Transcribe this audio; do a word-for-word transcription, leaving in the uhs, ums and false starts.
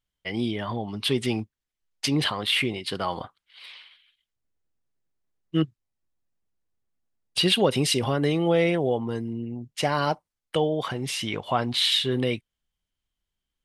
便宜，然后我们最近经常去，你知道吗？嗯。其实我挺喜欢的，因为我们家都很喜欢吃那